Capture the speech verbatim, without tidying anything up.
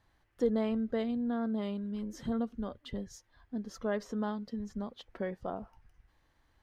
The name Beinn Narnain means "hill of notches" and describes the mountain's notched profile.